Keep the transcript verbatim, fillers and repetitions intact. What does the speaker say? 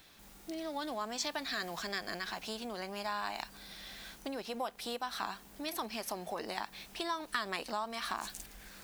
ไม่รู้ว่าหนูว่าไม่ใช่ปัญหาหนูขนาดนั้นนะคะพี่ที่หนูเล่นไม่ได้อะมันอยู่ที่บทพี่ปะคะไม่สมเหตุสมผลเลยอะพี่ลองอ่านใหม่อีกรอบไหมคะ